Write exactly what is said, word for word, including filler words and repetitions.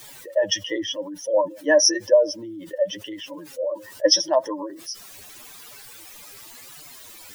educational reform. Yes, it does need educational reform. It's just not the roots.